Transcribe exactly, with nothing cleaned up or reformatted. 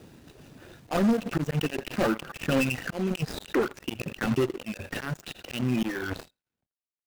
Arnold presented a chart showing how many storks he had counted in the past ten years.